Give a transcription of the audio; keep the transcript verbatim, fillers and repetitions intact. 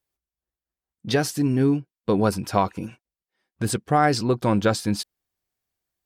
Justin knew, but wasn't talking. The surprised look on Justin's